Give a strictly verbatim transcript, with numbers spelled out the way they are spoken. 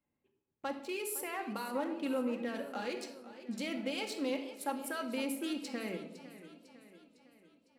पच्चीस सए बावन किलोमीटर अछि जे देश में सबसँ बेसी छै।